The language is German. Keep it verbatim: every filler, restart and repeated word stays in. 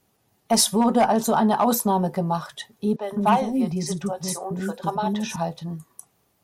Es wurde also eine Ausnahme gemacht, eben weil wir die Situation für dramatisch halten.